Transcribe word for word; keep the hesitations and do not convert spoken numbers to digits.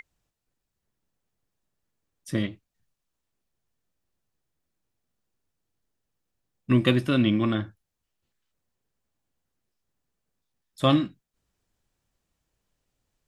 Sí. Nunca he visto ninguna. Son,